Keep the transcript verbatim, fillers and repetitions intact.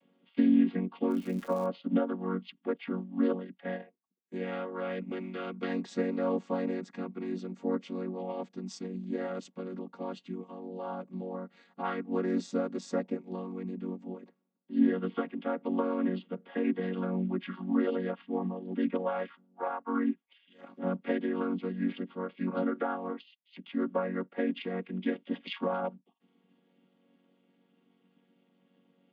Fees and closing costs, in other words, what you're really paying. Yeah, right. When uh, banks say no, finance companies unfortunately will often say yes, but it'll cost you a lot more. All right, what is uh, the second loan we need to avoid? Yeah, the second type of loan is the payday loan, which is really a form of legalized robbery. Yeah. Uh, payday loans are usually for a few hundred dollars, secured by your paycheck, and get this, Rob.